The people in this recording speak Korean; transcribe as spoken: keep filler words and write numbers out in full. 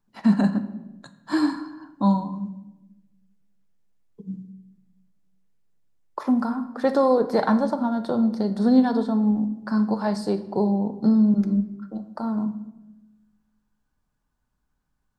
어, 그런가? 그래도 이제 앉아서 가면 좀 이제 눈이라도 좀 감고 갈 수 있고, 음, 그러니까.